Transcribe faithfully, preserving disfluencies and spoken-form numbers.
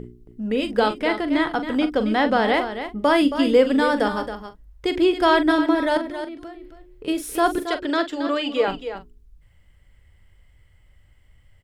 में गाह्कै कन्नै अपने कम्मै बारै ब्हाई किले बना दा हा ते फ्ही कारनामा रद्द, एह् सब चकनाचूर होई गेआ।